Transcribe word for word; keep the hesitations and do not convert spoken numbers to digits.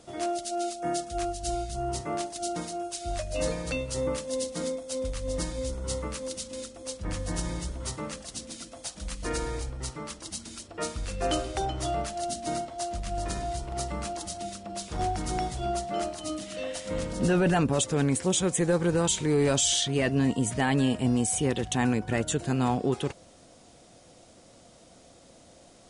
Dobar dan, poštovani slušalci, dobrodošli u još jedno izdanje emisije Rečeno i prećutano utorkom